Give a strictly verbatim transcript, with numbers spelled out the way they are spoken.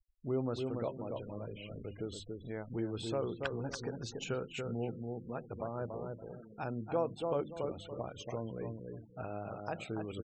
We almost we forgot my generation because yeah. we were so, let's get this church more, more like the Bible. And God spoke to us quite strongly. Uh, actually, there was